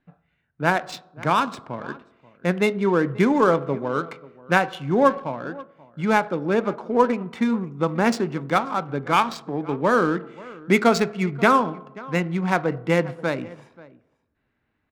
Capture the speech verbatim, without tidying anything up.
That's God's part. And then you are a doer of the work. That's your part. You have to live according to the message of God, the gospel, the word. Because if you don't, then you have a dead faith.